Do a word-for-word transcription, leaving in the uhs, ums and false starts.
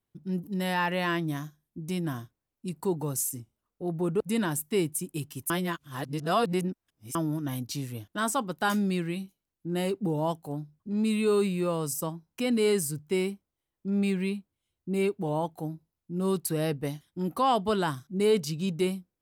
nlegharị anya dị na Ikogosi, obodo dị na steeti Ekiti anya ọdịda anyanwụ Naịjirịa, na-asọpụta mmiri na-ekpo ọkụ mmiri oyi ọzọ nke na-ezute mmiri na-ekpo ọkụ n'otu ebe, nke ọ bụla na-ejigide